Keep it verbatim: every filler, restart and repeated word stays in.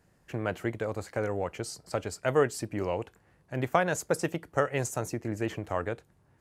metric the autoscaler watches, such as average C P U load, and define a specific per-instance utilization target,